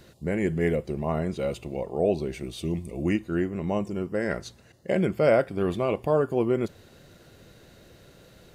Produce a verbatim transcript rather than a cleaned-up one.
Many had made up their minds as to what roles they should assume a week or even a month in advance, and in fact, there was not a particle of innocence